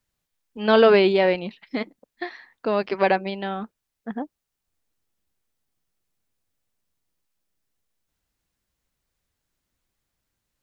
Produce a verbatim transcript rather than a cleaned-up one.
No lo veía venir. Como que para mí no. Ajá.